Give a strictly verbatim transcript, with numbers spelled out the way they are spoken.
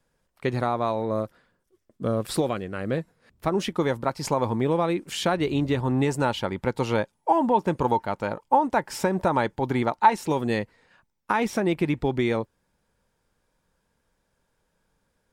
keď hrával v Slovane najmä. Fanúšikovia v Bratislave ho milovali, všade inde ho neznášali, pretože on bol ten provokátor. On tak sem tam aj podrýval, aj slovne, aj sa niekedy pobil.